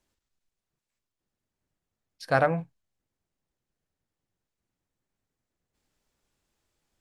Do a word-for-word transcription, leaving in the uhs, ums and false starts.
Sekarang